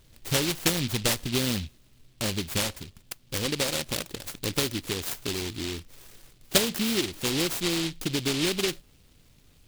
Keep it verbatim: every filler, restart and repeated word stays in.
Tell your friends about the game of Exalted and about our podcast. And thank you, Chris, for the review. Thank you for listening to the Deliberative